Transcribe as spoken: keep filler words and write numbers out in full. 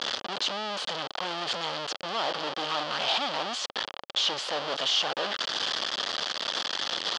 which means that a brave man's blood will be on my hands, she said with a shudder.